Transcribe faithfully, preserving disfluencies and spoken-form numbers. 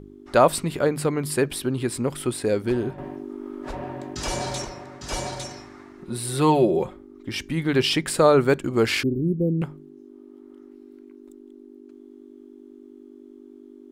darf es nicht einsammeln, selbst wenn ich es noch so sehr will. So. Gespiegeltes Schicksal wird überschrieben.